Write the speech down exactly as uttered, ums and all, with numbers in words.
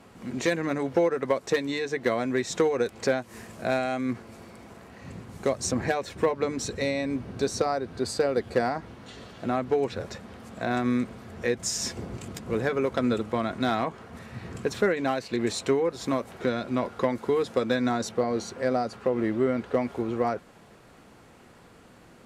gentleman who bought it about ten years ago and restored it uh, um, got some health problems and decided to sell the car, and I bought it. Um, it's we'll have a look under the bonnet now. It's very nicely restored. It's not uh, not concours, but then I suppose Ellard's probably weren't concours right